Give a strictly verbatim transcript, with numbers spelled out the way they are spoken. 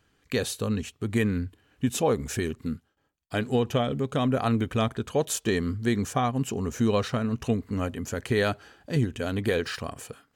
Gestern nicht beginnen. Die Zeugen fehlten. Ein Urteil bekam der Angeklagte trotzdem. Wegen Fahrens ohne Führerschein und Trunkenheit im Verkehr erhielt er eine Geldstrafe.